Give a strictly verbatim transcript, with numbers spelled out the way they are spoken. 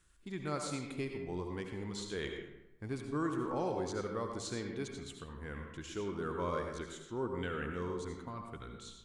He did not seem capable of making a mistake, and his birds were always at about the same distance from him to show thereby his extraordinary nose and confidence.